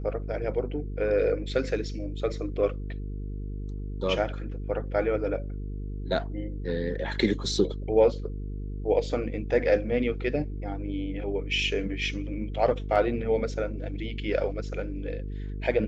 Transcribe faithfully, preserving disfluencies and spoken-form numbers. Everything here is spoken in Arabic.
اتفرجت عليها برضو. آه، مسلسل اسمه مسلسل دارك. مش دارك. عارف انت اتفرجت عليه ولا لا. لا. مم. آه، احكي لي قصته. هو اصلا هو اصلا انتاج الماني وكده، يعني هو مش مش متعرف عليه ان هو مثلا امريكي او مثلا حاجه